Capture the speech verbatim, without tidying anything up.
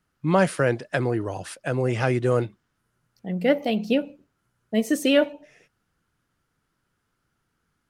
my friend, Emily Rolfe. Emily, how you doing? I'm good, thank you. Nice to see you.